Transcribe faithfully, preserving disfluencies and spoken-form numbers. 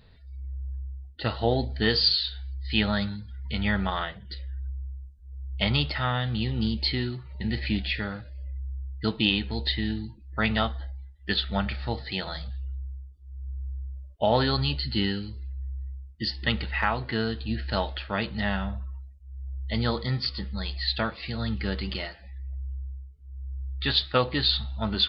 to hold this feeling in your mind. Anytime you need to in the future, you'll be able to bring up this wonderful feeling. All you'll need to do is think of how good you felt right now, and you'll instantly start feeling good again. Just focus on this